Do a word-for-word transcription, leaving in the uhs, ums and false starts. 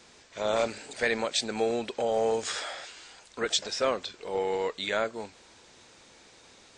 Um, very much in the mould of Richard the Third or Iago.